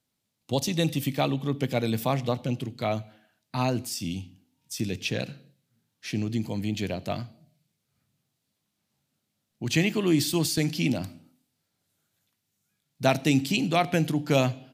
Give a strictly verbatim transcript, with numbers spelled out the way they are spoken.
Poți identifica lucruri pe care le faci doar pentru că alții ți le cer și nu din convingerea ta? Ucenicul lui Iisus se închină. Dar te închini doar pentru că